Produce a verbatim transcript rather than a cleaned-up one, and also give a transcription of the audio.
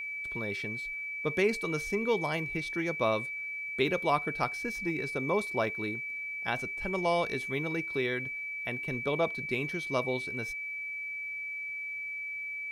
explanations, but based on the single-line history above, beta blocker toxicity is the most likely, as atenolol is renally cleared and can build up to dangerous levels in the